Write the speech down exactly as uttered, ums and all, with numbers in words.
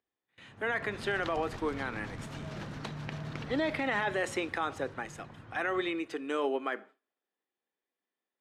They're not concerned about what's going on in N X T. And I kind of have that same concept myself. I don't really need to know what my